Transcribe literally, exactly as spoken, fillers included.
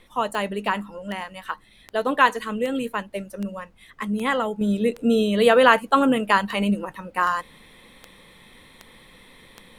พอใจบริการของโรงแรมเนี่ยค่ะเราต้องการจะทำเรื่องรีฟันเต็มจำนวนอันนี้เรามีมีระยะเวลาที่ต้องดำเนินการภายในหนึ่งวันทำการ